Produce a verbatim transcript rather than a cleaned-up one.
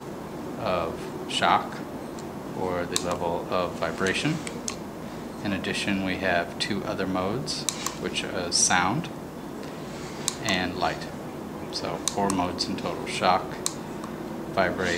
of shock or the level of vibration. In addition, we have two other modes, which are sound and light. So four modes in total: shock, vibrate,